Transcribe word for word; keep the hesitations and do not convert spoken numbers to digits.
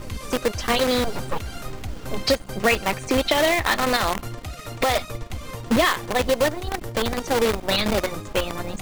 super tiny, just right next to each other. I don't know. But, yeah, like, it wasn't even Spain until we landed in Spain when they